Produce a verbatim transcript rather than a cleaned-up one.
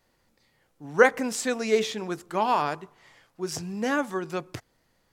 Reconciliation with God was never the